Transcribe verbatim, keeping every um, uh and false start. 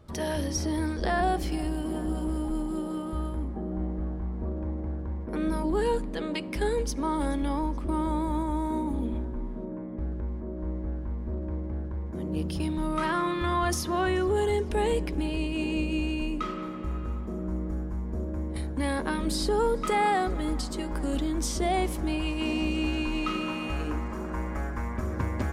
Doesn't love you, and the world then becomes monochrome. When you came around, oh, I swore you wouldn't break me. Now I'm so damaged you couldn't save me.